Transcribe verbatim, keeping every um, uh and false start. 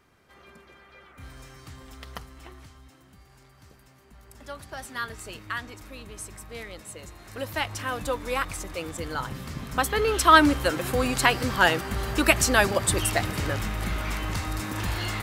A dog's personality and its previous experiences will affect how a dog reacts to things in life. By spending time with them before you take them home, you'll get to know what to expect from them.